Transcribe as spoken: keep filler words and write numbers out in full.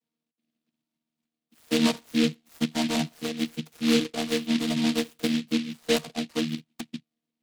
Cependant, c'est défectueux en raison de la mauvaise qualité du fer employé.